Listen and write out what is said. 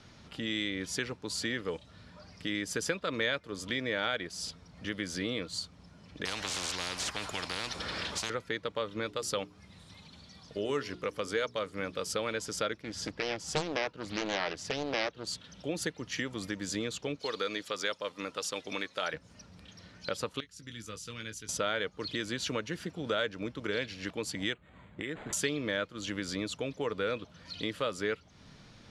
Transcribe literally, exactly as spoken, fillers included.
que seja possível que sessenta metros lineares de vizinhos, de ambos os lados concordando, seja feita a pavimentação. Hoje, para fazer a pavimentação, é necessário que se tenha cem metros lineares, cem metros consecutivos de vizinhos concordando em fazer a pavimentação comunitária. Essa flexibilização é necessária porque existe uma dificuldade muito grande de conseguir esses cem metros de vizinhos concordando em fazer